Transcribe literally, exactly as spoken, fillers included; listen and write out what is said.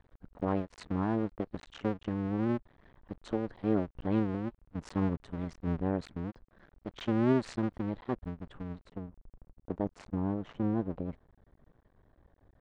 A quiet smile that the strange young woman had told Hale plainly, and somewhat to his embarrassment, that she knew something had happened between the two, but that smile she never gave.